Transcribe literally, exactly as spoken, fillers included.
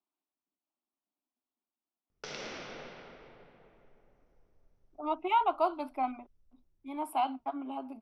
هو في علاقات بتكمل، في ناس ساعات بتكمل لحد